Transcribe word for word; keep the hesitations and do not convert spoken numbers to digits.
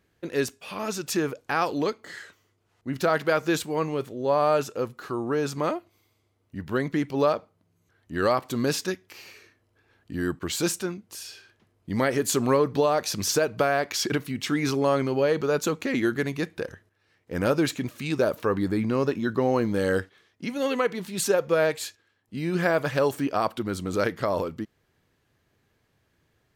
is positive outlook. We've talked about this one with laws of charisma. You bring people up. You're optimistic. You're persistent. You might hit some roadblocks, some setbacks, hit a few trees along the way, but that's okay. You're going to get there. And others can feel that from you. They know that you're going there. Even though there might be a few setbacks, you have a healthy optimism, as I call it.